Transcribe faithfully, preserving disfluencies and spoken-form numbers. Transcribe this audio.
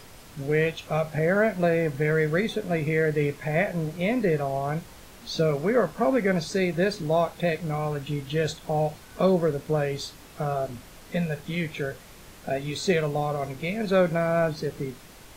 which apparently very recently here the patent ended on. So we are probably going to see this lock technology just all over the place um, in the future. Uh, you see it a lot on Ganzo knives. If the